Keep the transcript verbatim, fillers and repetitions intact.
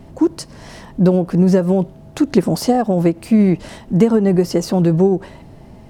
coûte. Donc nous avons, toutes les foncières ont vécu des renégociations de baux